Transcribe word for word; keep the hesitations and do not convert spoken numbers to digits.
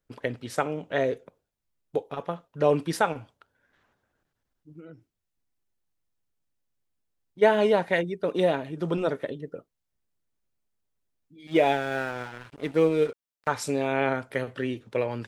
Bukan pisang, eh bo- apa? Daun pisang. Mhm. Ya, ya kayak gitu. Ya, itu bener kayak gitu. Iya, itu khasnya Kepri, Kepulauan